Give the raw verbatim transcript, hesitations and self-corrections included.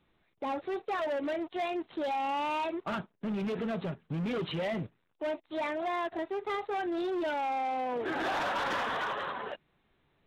老师叫我们捐钱。啊，那你没有跟他讲你没有钱？我讲了，可是他说你有。